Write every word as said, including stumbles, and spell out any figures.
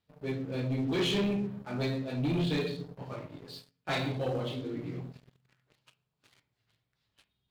with a new vision and with a new set of ideas. Thank you for watching the video.